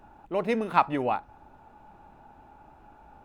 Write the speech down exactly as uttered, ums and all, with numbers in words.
รถที่มึงขับอยู่อ่ะ